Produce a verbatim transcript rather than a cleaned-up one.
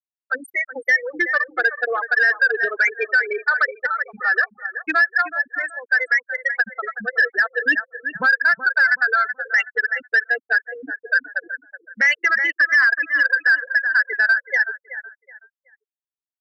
पैसे महिन्या योग्य करून परस्पर वापरल्याचं रिझर्व्ह बँकेच्या लेखा परीक्षा संचालक किंवा सहकारी बँकेचे संचालक मंडळ यापूर्वी बरखास्त करण्यात आलं असून बँकेनं बँकेमध्ये सध्या आर्थिक खातेदारांची